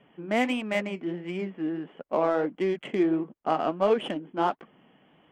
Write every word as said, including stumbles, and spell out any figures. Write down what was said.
many, many diseases are due to uh, emotions, not